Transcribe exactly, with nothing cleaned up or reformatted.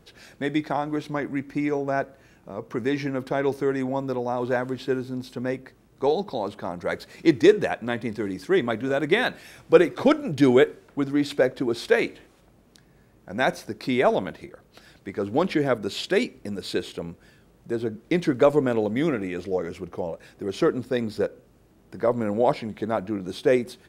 Maybe Congress might repeal that uh, provision of Title thirty-one that allows average citizens to make gold clause contracts. It did that in nineteen thirty-three, might do that again. But it couldn't do it with respect to a state. And that's the key element here. Because once you have the state in the system, there's an intergovernmental immunity, as lawyers would call it. There are certain things that the government in Washington cannot do to the states,